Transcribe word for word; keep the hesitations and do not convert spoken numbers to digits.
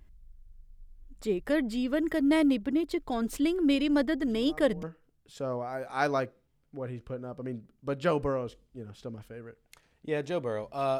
जेकर जीवन कन्नै निभने च कौंसलिंग मेरी मदद नेईं करदी। So I I like what he's putting up. I mean, but Joe Burrow's, you know, still my favorite. Yeah, Joe Burrow. Uh